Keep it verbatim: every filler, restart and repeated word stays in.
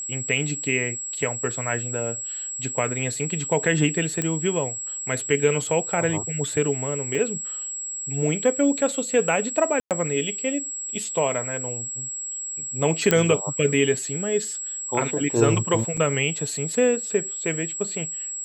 entende que, que é um personagem da, de quadrinho assim, que de qualquer jeito ele seria o vilão. Mas pegando só o cara ali Aham. como ser humano mesmo, muito é pelo que a sociedade trabalhava nele que ele estoura, né? Não, não tirando a Exato. culpa dele assim, mas Com analisando certeza. profundamente assim, você você- você vê, tipo assim.